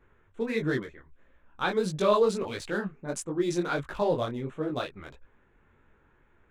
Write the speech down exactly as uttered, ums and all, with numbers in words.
Fully agree with you. I'm as dull as an oyster. That's the reason I've called on you for enlightenment.